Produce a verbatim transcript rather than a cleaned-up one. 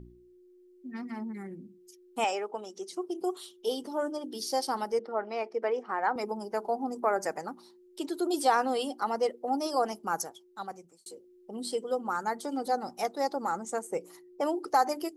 হুম হুম হুম। হ্যাঁ, এরকমই কিছু, কিন্তু এই ধরনের বিশ্বাস আমাদের ধর্মে একেবারেই হারাম এবং এটা কখনোই করা যাবে না। কিন্তু তুমি জানোই আমাদের অনেক অনেক মাজার আমাদের দেশে, এবং সেগুলো মানার জন্য জানো এত এত মানুষ আছে, এবং তাদেরকে